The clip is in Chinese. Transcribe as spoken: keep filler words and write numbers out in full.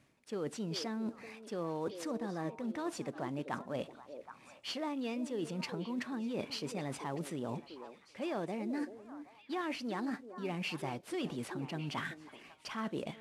就晋升，就做到了更高级的管理岗位。十来年就已经成功创业，实现了财务自由。可有的人呢，一二十年了，依然是在最底层挣扎，差别